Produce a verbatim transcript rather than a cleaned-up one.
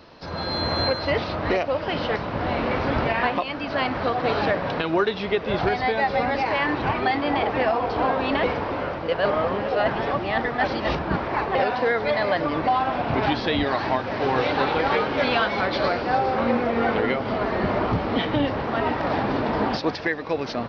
What's this? Yeah. My Coldplay shirt. My hand-designed Coldplay shirt. And where did you get these wristbands? And I got my wristbands from London at the O two Arena. The O two Arena, London. Would you say you're a hardcore Coldplay fan? Beyond hardcore. There you go. So what's your favorite Coldplay song?